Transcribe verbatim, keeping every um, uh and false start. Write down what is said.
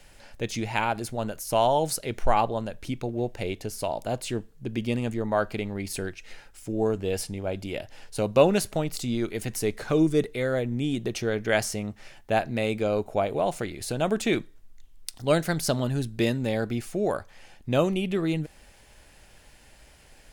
that you have is one that solves a problem that people will pay to solve. That's your the beginning of your marketing research for this new idea. So bonus points to you if it's a COVID era need that you're addressing that may go quite well for you. So number two, learn from someone who's been there before. No need to reinvent.